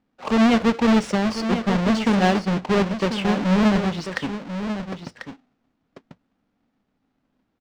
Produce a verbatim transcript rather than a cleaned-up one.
Première reconnaissance au plan national d'une cohabitation non enregistrée.